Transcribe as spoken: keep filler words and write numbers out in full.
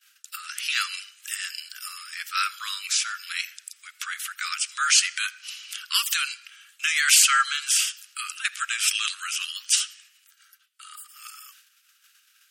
uh, him. And uh, if I'm wrong, certainly we pray for God's mercy. But often New Year's sermons, uh, they produce little results. Uh,